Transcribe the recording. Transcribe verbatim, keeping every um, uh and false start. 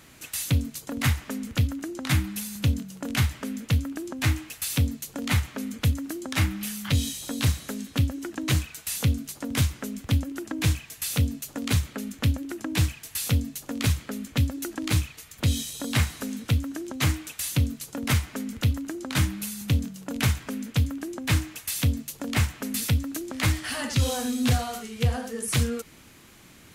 All the others who